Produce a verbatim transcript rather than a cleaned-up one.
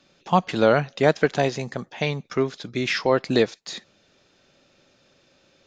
Popular, the advertising campaign proved to be short-lived.